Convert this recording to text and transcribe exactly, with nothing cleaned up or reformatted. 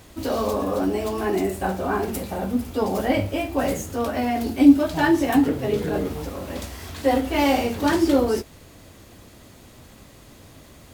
Neumann è stato anche traduttore e questo è, è importante anche per il traduttore, perché quando